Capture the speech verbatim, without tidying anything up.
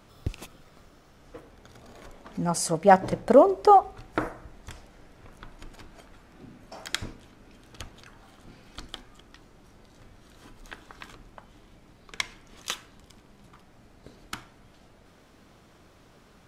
Il nostro piatto è pronto.